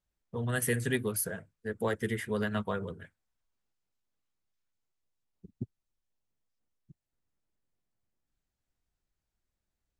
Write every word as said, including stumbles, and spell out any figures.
তো মানে সেঞ্চুরি করছে, যে পঁয়ত্রিশ বলে না কয় বলে।